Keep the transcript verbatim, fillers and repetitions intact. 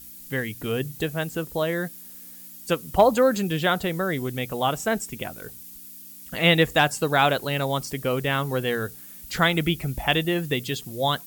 very good defensive player. So Paul George and DeJounte Murray would make a lot of sense together. And if that's the route Atlanta wants to go down, where they're trying to be competitive, they just want